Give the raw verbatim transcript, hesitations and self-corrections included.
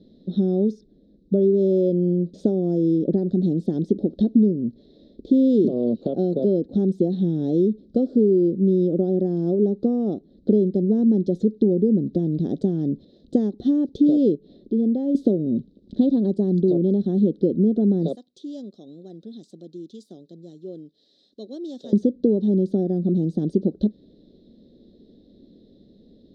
เฮาส์บริเวณซอยรามคำแหง สามสิบหกทับหนึ่ง ที่เอ่อเกิดความเสียหายก็คือมีรอยร้าวแล้วก็เกรงกันว่ามันจะทรุดตัวด้วยเหมือนกันค่ะอาจารย์จากภาพที่ดิฉันได้ส่งให้ทางอาจารย์ดูเนี่ยนะคะเหตุเกิดเมื่อประมาณสักเที่ยงของวันพฤหัสบดีที่สองกันยายนบอกว่ามีอาคารทรุดตัวภายในซอยรามคำแหง สามสิบหกทับ